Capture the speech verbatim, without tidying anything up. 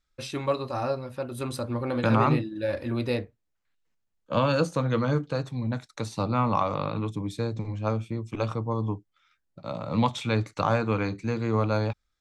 عشرين برضه تعرضنا فيها للظلم ساعة ما كنا كان بنقابل عند ال- الوداد. اه يا اسطى الجماهير بتاعتهم هناك تكسر لنا الع- الاتوبيسات ومش عارف ايه، وفي الاخر برضه آه، الماتش لا يتعاد ولا يتلغي ولا